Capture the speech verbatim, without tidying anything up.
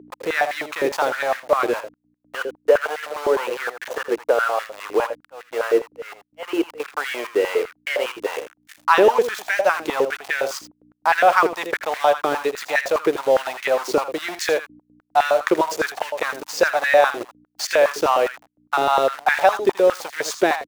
P M U K time here on Friday. Just seven in the morning here Pacific time on the West Coast United States. Anything for you, Dave. Anything. I always respect that, Gil, because I know how difficult I find it to get up in the morning, Gil. So for you to uh, come onto this podcast at seven a.m. stateside, um, a healthy dose of respect